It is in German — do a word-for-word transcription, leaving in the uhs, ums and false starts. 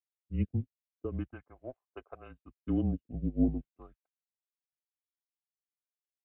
geben, damit der Geruch der Kanalisation nicht in die Wohnung steigt.